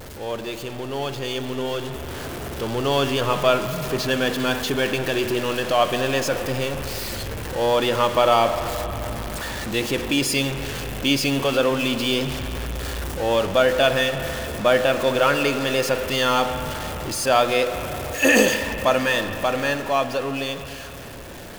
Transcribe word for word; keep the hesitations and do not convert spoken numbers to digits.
और देखिए मुनोज है, ये मुनोज, तो मुनोज यहाँ पर पिछले मैच में अच्छी बैटिंग करी थी इन्होंने, तो आप इन्हें ले सकते हैं। और यहाँ पर आप देखिए पी सिंह, पी सिंह को ज़रूर लीजिए। और बर्टर हैं, बर्टर को ग्रांड लीग में ले सकते हैं आप। इससे आगे परमैन, परमैन को आप ज़रूर लें।